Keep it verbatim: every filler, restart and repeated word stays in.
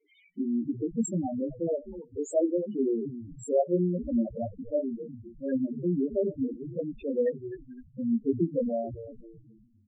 Y precisamente es algo que se ha venido con la práctica de realmente yo creo que me gusta mucho ver en mi tipo de